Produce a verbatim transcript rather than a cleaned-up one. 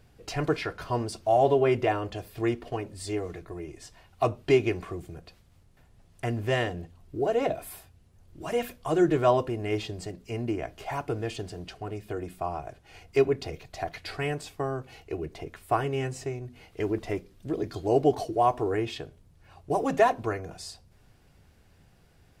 The temperature comes all the way down to three point zero degrees, a big improvement. And then, what if? What if other developing nations in India cap emissions in twenty thirty-five? It would take tech transfer, it would take financing, it would take really global cooperation. What would that bring us?